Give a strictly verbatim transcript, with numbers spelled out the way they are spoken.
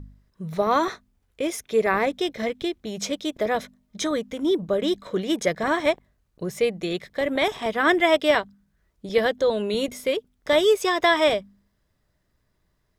वाह! इस किराये के घर के पीछे की तरफ जो इतनी बड़ी खुली जगह है, उसे देखकर मैं हैरान रह गया। यह तो उम्मीद से कई ज्यादा है।